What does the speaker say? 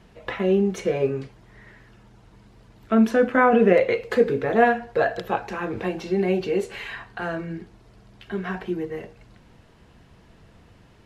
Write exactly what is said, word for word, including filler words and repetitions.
painting. I'm so proud of it. It could be better, but the fact I haven't painted in ages, um, I'm happy with it.